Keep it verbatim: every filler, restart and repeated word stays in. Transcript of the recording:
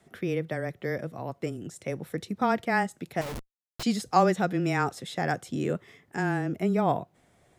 creative director of all things Table for Two podcast, because she's just always helping me out. So shout out to you. Um, and y'all,